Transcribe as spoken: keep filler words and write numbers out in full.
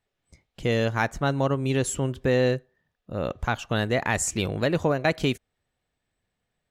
که حتما ما رو میرسوند به پخش کننده اصلی اون، ولی خب انقدر کیف